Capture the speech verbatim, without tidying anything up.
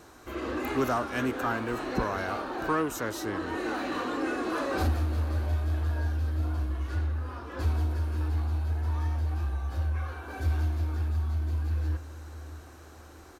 without any kind of prior processing.